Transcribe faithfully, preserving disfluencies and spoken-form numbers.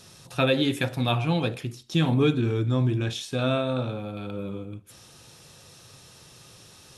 travailler et faire ton argent, on va te critiquer en mode euh, non mais lâche ça, euh,